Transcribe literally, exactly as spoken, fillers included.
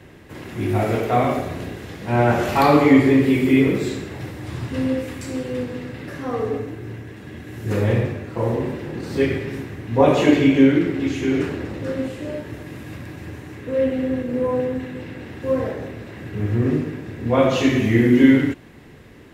He has a car. Uh, how do you think he feels? He feels cold. Yeah, cold, sick. What should he do? He should? He should bring warm water. Mm-hmm. What should you do?